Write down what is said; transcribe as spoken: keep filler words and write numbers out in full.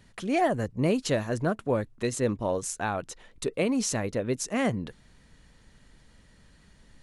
Clear that nature has not worked this impulse out to any sight of its end.